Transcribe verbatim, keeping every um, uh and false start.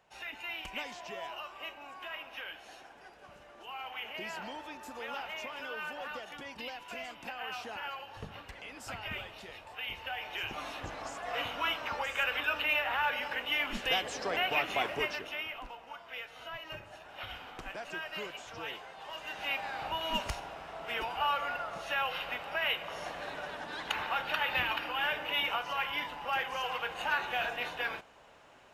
City nice jab. Of hidden dangers. While we He's moving to the left, trying to avoid that big left-hand power shot. Inside leg kick. These dangers. This week, we're going to be looking at how you can use the that straight block by Butcher. Of a would-be assailant. That's a good straight. Positive force for your own self-defense. Okay, now, Aoki, I'd like you to play the role of attacker in this demonstration.